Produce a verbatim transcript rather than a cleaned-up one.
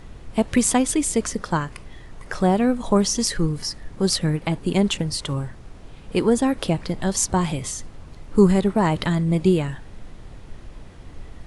At precisely six o'clock, the clatter of horses' hooves was heard at the entrance door. It was our captain of Spahis, who had arrived on Medea.